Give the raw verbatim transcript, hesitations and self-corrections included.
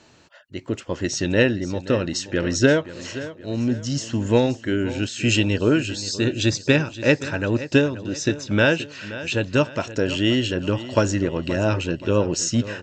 Les coachs professionnels, les mentors et les superviseurs, on me dit souvent que je suis généreux, je sais, j'espère être à la hauteur de cette image. J'adore partager, j'adore croiser les regards, j'adore aussi